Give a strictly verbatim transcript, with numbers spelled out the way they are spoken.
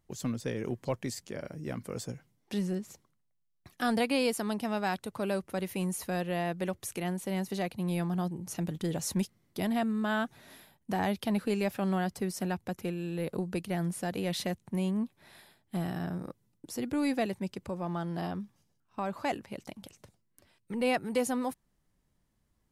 och som du säger opartiska jämförelser. Precis. Andra grejer som man kan vara värt att kolla upp vad det finns för beloppsgränser i ens försäkring är om man har till exempel dyra smycken hemma. Där kan det skilja från några tusen lappar till obegränsad ersättning. Så det beror ju väldigt mycket på vad man har själv helt enkelt. Men det, det som